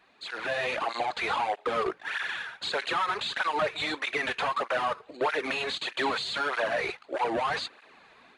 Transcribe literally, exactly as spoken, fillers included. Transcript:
survey a multi-hull boat. So John, I'm just going to let you begin to talk about what it means to do a survey, or why